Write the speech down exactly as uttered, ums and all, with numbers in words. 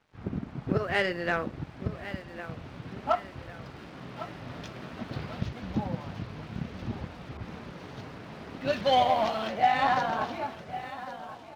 We'll edit it out. We'll edit it out. We'll edit it out. Good boy, yeah.